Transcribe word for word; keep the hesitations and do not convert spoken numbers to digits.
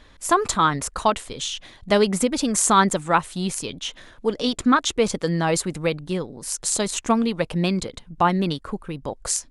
Sometimes codfish, though exhibiting signs of rough usage, will eat much better than those with red gills, so strongly recommended by many cookery books.